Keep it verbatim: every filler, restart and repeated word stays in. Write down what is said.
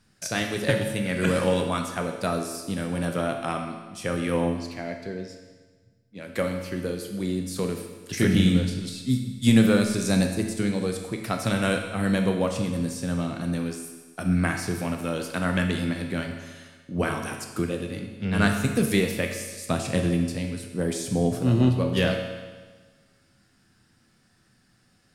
Same with Everything Everywhere All at Once, how it does, you know, whenever um, Michelle Yeoh's character is, you know, going through those weird sort of trippy universes. universes and it's, it's doing all those quick cuts. And I know, I remember watching it in the cinema and there was a massive one of those. And I remember in my head going, wow, that's good editing. Mm. And I think the V F X slash editing team was very small for that mm-hmm. as well. Yeah. So,